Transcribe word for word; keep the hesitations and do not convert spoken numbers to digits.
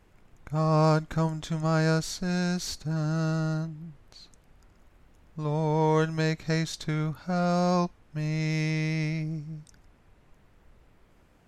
God, come to my assistance. Lord, make haste to help me.